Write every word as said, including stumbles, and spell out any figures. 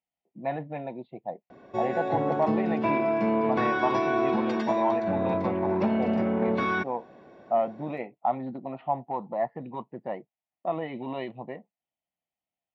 Management নাকি শেখায়। আর এটা পড়তে পারলেই নাকি মানে মানুষের জীবনের মানে অনেক উন্নয়ন বা সফলতা নির্দিষ্ট আ দূরে আমি যদি কোন সম্পদ বা অ্যাসেট গড়তে চাই, তাহলে এগুলো এভাবে